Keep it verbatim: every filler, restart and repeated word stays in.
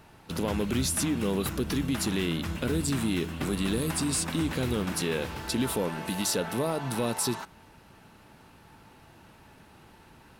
Вам обрести новых потребителей. Радиви. Выделяйтесь и экономьте. Телефон пятьдесят два двадцать.